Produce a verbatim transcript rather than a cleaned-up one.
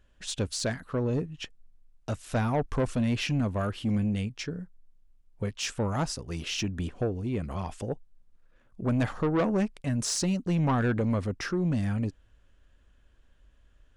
of sacrilege, a foul profanation of our human nature, which for us at least should be holy and awful, when the heroic and saintly martyrdom of a true man is